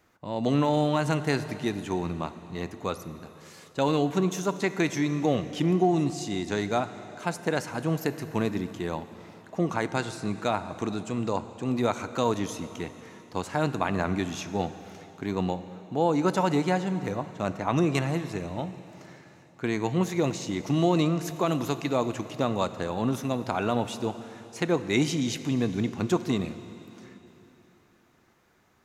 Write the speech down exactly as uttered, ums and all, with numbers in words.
어, 몽롱한 상태에서 듣기에도 좋은 음악, 예, 듣고 왔습니다. 자, 오늘 오프닝 추석 체크의 주인공, 김고은 씨, 저희가 카스테라 사 종 세트 보내드릴게요. 콩 가입하셨으니까 앞으로도 좀 더 쫑디와 가까워질 수 있게 더 사연도 많이 남겨주시고, 그리고 뭐, 뭐 이것저것 얘기하시면 돼요. 저한테 아무 얘기나 해주세요. 그리고 홍수경 씨, 굿모닝. 습관은 무섭기도 하고 좋기도 한 것 같아요. 어느 순간부터 알람 없이도 새벽 네 시 이십 분이면 눈이 번쩍 뜨이네요.